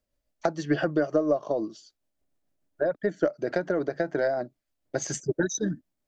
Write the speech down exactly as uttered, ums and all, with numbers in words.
محدش بيحب يحضر لها خالص. فهي بتفرق دكاترة ودكاترة يعني، بس السكاشن